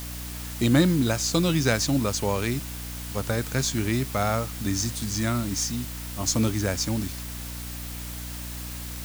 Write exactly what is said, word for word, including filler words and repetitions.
Et même la sonorisation de la soirée va être assurée par des étudiants ici en sonorisation des